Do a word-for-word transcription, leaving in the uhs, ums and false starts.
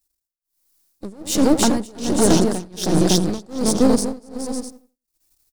В общем, она держит, конечно, но голос...